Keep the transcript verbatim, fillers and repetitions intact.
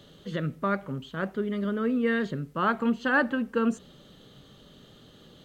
J'aime pas qu'on chatouille la grenouille, j'aime pas qu'on chatouille comme ça.